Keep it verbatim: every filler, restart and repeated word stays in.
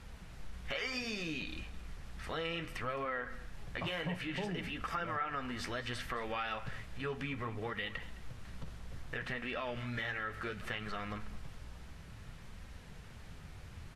Hey! Flamethrower. Again, oh, if you just, if you climb around on these ledges for a while, you'll be rewarded. There tend to be all manner of good things on them.